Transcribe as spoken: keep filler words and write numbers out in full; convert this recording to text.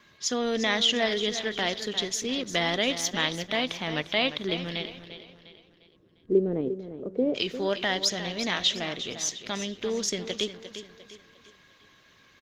So natural ఎల్గేస్లో types వచ్చేసి బ్యారైట్స్, magnetite, haematite, limonite limonite okay, ఈ four types అనేవి natural ఎల్గేస్. Coming to synthetic